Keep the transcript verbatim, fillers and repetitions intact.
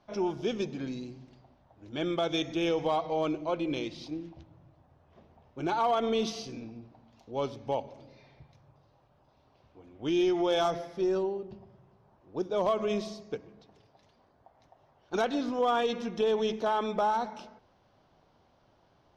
to vividly remember the day of our own ordination, when our mission was born, when we were filled with the Holy Spirit. And that is why today we come back